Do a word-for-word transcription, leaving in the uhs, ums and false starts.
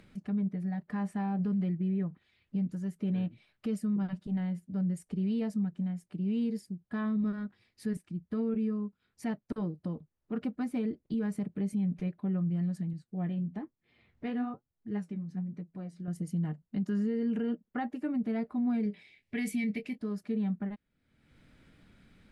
básicamente es la casa donde él vivió. Y entonces tiene Sí. que su máquina es donde escribía, su máquina de escribir, su cama, su escritorio, o sea, todo, todo. Porque pues él iba a ser presidente de Colombia en los años cuarenta, pero lastimosamente pues lo asesinaron. Entonces él re- prácticamente era como el presidente que todos querían para